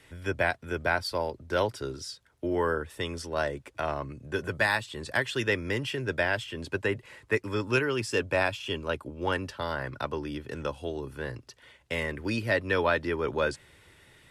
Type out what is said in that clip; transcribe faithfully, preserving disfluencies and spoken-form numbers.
the ba- the basalt deltas, or things like um, the the bastions. Actually, they mentioned the bastions, but they they literally said bastion like one time, I believe, in the whole event, and we had no idea what it was.